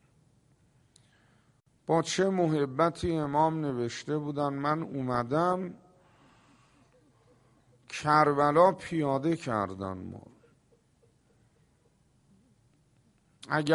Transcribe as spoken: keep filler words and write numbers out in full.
با چه محبتی امام نوشته بودن من اومدم کربلا پیاده کردن ما. اگر